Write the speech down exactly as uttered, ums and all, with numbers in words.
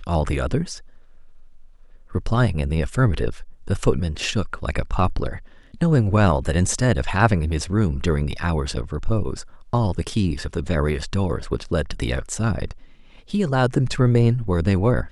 All the others? Replying in the affirmative, the footman shook like a poplar, knowing well that instead of having in his room during the hours of repose all the keys of the various doors which led to the outside, he allowed them to remain where they were.